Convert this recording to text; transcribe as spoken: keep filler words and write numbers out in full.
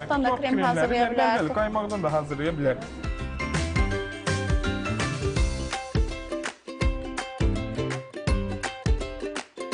Qaymaqdan da krem hazırlaya bilərsiniz. Qaymaqdan da hazırlaya bilərik.